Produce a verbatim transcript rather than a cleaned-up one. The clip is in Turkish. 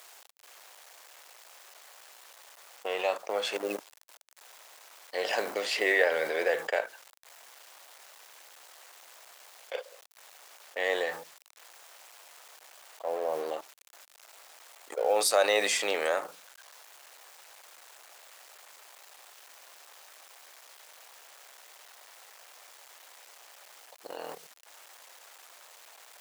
Neyle aklıma şey değil. Neyle aklıma şey gelmedi, bir dakika. Neyle? Allah Allah. on saniye düşüneyim ya. Hmm.